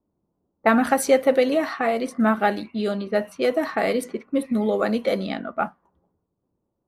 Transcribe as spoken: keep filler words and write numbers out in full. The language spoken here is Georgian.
დამახასიათებელია ჰაერის მაღალი იონიზაცია და ჰაერის თითქმის ნულოვანი ტენიანობა.